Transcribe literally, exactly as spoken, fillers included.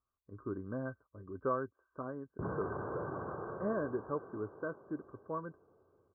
including math, language arts, science, and social studies. And it helps you assess student performance